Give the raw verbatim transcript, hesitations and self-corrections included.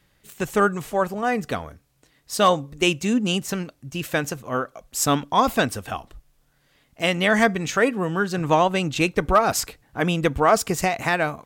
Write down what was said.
the third and fourth lines going. So they do need some defensive or some offensive help. And there have been trade rumors involving Jake DeBrusk. I mean, DeBrusk has had, had a